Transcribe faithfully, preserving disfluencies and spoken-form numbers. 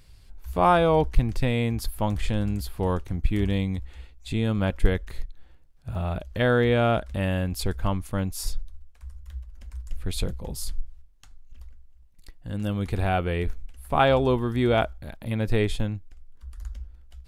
file contains functions for computing geometric uh, area and circumference for circles. And then we could have a file overview annotation.